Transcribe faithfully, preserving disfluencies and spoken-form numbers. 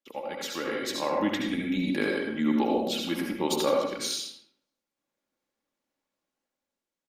X-rays are routinely needed in newborns with hypostasis.